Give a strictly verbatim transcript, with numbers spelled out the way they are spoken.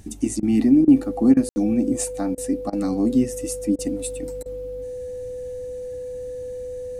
измерены никакой разумной инстанцией по аналогии с действительностью.